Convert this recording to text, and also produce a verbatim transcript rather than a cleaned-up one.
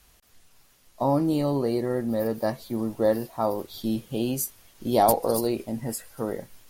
O'Neill later admitted that he regretted how he hazed Yao early in his career.